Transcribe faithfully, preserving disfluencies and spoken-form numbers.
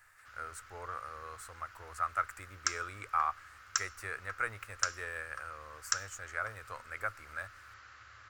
Skôr som ako z Antarktídy biely a keď neprenikne tade slnečné žiarenie, to negatívne,